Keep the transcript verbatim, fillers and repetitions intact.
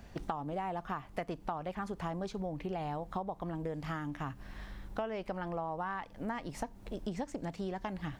ติดต่อไม่ได้แล้วค่ะแต่ติดต่อได้ครั้งสุดท้ายเมื่อชั่วโมงที่แล้วเขาบอกกำลังเดินทางค่ะก็เลยกำลังรอว่าน่าอีกสักอีกสักสิบนาทีแล้วกันค่ะ